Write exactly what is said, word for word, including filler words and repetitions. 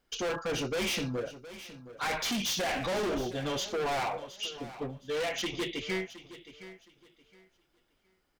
historic preservation with. I teach that gold in those four hours. They actually get to hear